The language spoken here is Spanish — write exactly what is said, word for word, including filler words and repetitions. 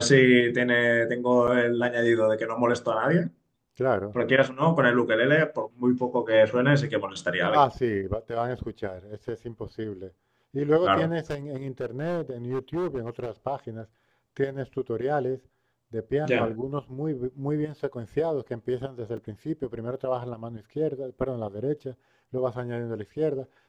si tiene, tengo el añadido de que no molesto a nadie. Claro. Porque quieras o no, con el ukelele, por muy poco que suene, sí que molestaría a Ah, alguien. sí, va- te van a escuchar, ese es imposible. Y luego Claro. tienes en, en internet, en YouTube, en otras páginas, tienes tutoriales de piano, Ya. algunos muy, bi- muy bien secuenciados que empiezan desde el principio. Primero trabajas la mano izquierda, perdón, la derecha, luego vas añadiendo la izquierda.